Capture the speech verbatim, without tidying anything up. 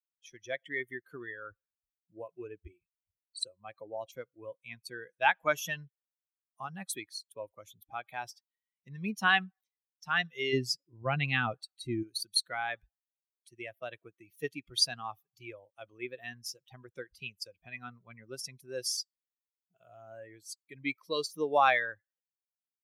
trajectory of your career, what would it be? So Michael Waltrip will answer that question on next week's twelve Questions podcast. In the meantime, time is running out to subscribe to The Athletic with the fifty percent off deal. I believe it ends September thirteenth. So depending on when you're listening to this, uh, it's going to be close to the wire